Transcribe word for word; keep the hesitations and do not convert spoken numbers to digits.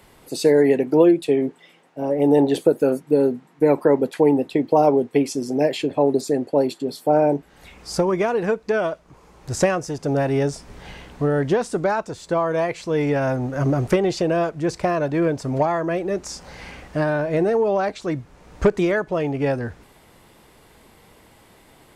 this area to glue to, uh, and then just put the, the Velcro between the two plywood pieces, and that should hold us in place just fine. So we got it hooked up, the sound system that is. We're just about to start actually, um, I'm, I'm finishing up just kind of doing some wire maintenance, uh, and then we'll actually put the airplane together.